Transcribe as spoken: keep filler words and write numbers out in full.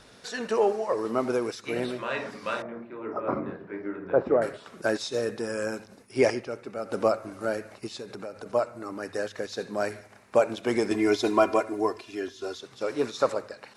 Into a war. Remember they were screaming? Yes, my, my nuclear button is bigger than That's yours. Right. I said, uh, yeah, he talked about the button, right? He said about the button on my desk. I said, my button's bigger than yours and my button works, yours doesn't. So, you know, stuff like that.